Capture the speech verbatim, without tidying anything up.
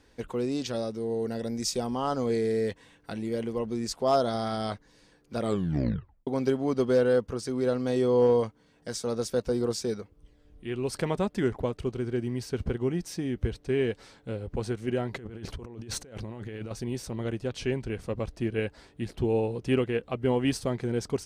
Mercoledì ci ha dato una grandissima mano e a livello proprio di squadra darà un contributo per proseguire al meglio verso la trasferta di Grosseto. E lo schema tattico, il quattro tre tre di mister Pergolizzi, per te eh, può servire anche per il tuo ruolo di esterno, no? Che da sinistra magari ti accentri e fai partire il tuo tiro, che abbiamo visto anche nelle scorse